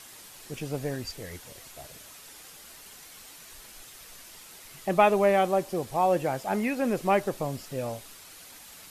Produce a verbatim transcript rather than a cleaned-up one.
which is a very scary place, by the way. And by the way, I'd like to apologize. I'm using this microphone still,